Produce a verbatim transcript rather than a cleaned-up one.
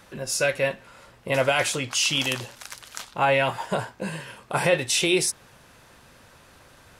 in a second. And I've actually cheated. I um, I had to chase